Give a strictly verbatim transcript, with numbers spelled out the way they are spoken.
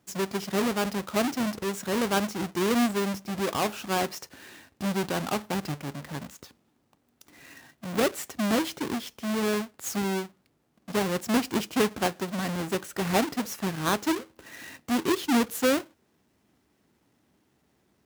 es wirklich relevanter Content ist, relevante Ideen sind, die du aufschreibst, die du dann auch weitergeben kannst. Jetzt möchte ich dir zu, ja, jetzt möchte ich dir praktisch meine sechs Geheimtipps verraten, die ich nutze,